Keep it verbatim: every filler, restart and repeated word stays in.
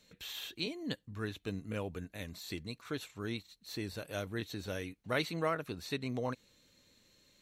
In Brisbane, Melbourne and Sydney, Chris Reese is, uh, Reese is a racing rider for the Sydney Morning.